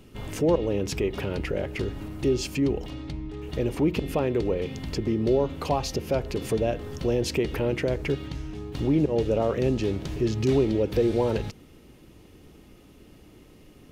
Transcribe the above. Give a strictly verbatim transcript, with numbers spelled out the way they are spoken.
for a landscape contractor is fuel. And if we can find a way to be more cost-effective for that landscape contractor, we know that our engine is doing what they want it to.